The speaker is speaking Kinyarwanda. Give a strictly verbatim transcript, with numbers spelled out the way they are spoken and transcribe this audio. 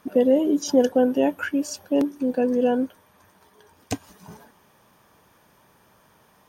Mbere y'Ikinyarwanda ya Crispin Ngabirana.